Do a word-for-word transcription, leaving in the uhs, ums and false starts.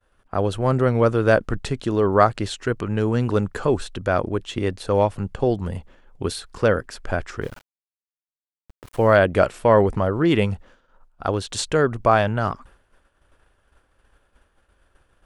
I was wondering whether that particular rocky strip of New England coast about which he had so often told me was Clerix Patria. Before I had got far with my reading, I was disturbed by a knock.